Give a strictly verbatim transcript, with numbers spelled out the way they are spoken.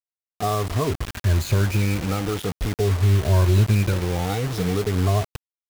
of hope and surging numbers of people who are living their lives and living not